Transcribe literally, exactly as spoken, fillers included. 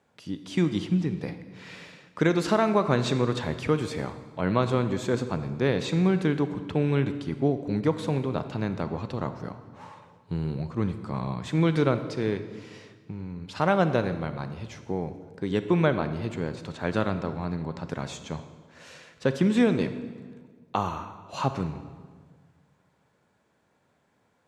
기, 키우기 힘든데. 그래도 사랑과 관심으로 잘 키워주세요. 얼마 전 뉴스에서 봤는데 식물들도 고통을 느끼고 공격성도 나타낸다고 하더라고요. 음, 그러니까 식물들한테 음, 사랑한다는 말 많이 해주고 그 예쁜 말 많이 해줘야지 더 잘 자란다고 하는 거 다들 아시죠? 자, 김수현님. 아, 화분.